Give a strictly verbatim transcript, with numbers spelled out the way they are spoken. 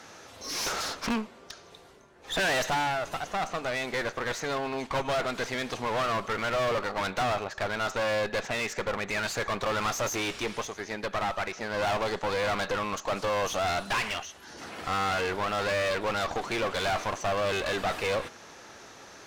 Sí, está, está, está bastante bien, Kairos, porque ha sido un, un combo de acontecimientos muy bueno. Primero, lo que comentabas, las cadenas de, de Fénix que permitían ese control de masas y tiempo suficiente para la aparición de algo que pudiera meter unos cuantos uh, daños al bueno de, bueno de Juji, lo que le ha forzado el, el vaqueo.